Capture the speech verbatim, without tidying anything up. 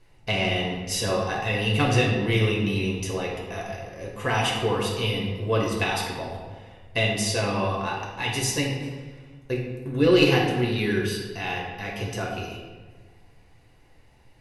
And so I, I mean, he comes in really needing to like uh, a crash course in what is basketball. And so I, I just think like Willie had three years at, at Kentucky.